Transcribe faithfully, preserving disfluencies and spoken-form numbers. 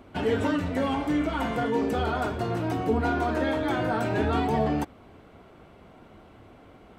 Y el sueño me vas a gustar, una noche gana del amor.